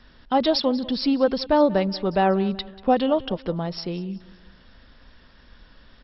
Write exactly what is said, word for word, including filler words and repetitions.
I just wanted to see where the spellbanks were buried, quite a lot of them, I see.